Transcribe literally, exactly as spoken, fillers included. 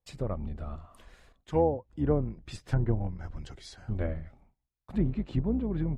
치더랍니다. 저 음. 이런 비슷한 경험 해본 적 있어요. 네. 근데 이게 기본적으로 지금